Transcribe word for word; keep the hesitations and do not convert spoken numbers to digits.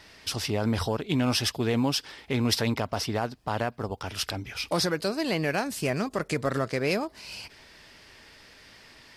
sociedad mejor y no nos escudemos en nuestra incapacidad para provocar los cambios. O sobre todo en la ignorancia, ¿no? Porque por lo que veo...